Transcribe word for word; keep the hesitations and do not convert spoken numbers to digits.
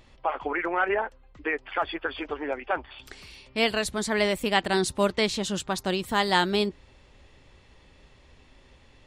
para cubrir un área de casi trescientos mil habitantes. El responsable de Ciga Transporte, Xesús Pastoriza, lamenta